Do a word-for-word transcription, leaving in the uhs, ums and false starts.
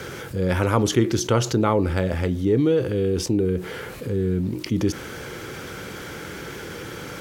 Øh, han har måske ikke det største navn her, herhjemme øh, sådan, øh, øh, i det